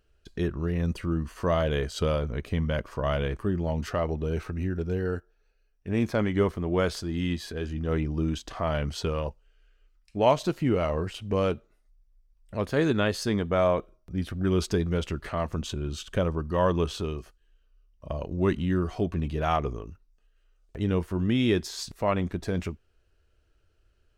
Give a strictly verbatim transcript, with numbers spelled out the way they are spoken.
It ran through Friday, so I, I came back Friday. Pretty long travel day from here to there. And anytime you go from the west to the east, as you know, you lose time. So lost a few hours, but I'll tell you the nice thing about these real estate investor conferences, kind of regardless of uh, what you're hoping to get out of them. You know, for me, it's finding potential